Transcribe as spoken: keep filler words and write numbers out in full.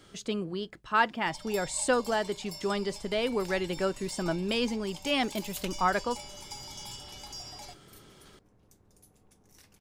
Interesting Week podcast. We are so glad that you've joined us today. We're ready to go through some amazingly damn interesting articles.